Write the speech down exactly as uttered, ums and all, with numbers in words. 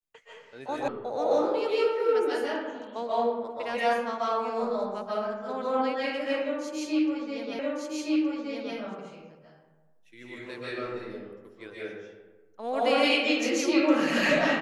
Hani Onu de o onu yapabilirim mesela. O o biraz da sağlıklı olması. Bak ben normalde evde yemiyorum. Çiğ yumurta yiyemem. Çiğ yumurta yiyemem o şekilde. Çiğ yumurtayı ben de yiyemem. Çok iğrenç. Ama orada yediğin çiğ yumurta.